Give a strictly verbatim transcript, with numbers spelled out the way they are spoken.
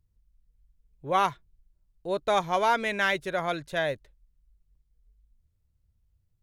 वाह! ओ तऽ हवा मे नाचि रहल छथि।